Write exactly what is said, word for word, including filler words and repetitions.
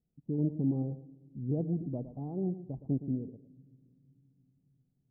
für uns schon mal sehr gut übertragen. Das funktioniert.